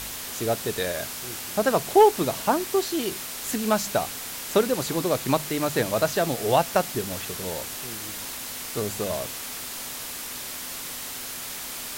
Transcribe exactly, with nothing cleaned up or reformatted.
違ってて、例えばコープが半年過ぎました、それでも仕事が決まっていません、私はもう終わったって思う人と、そうそう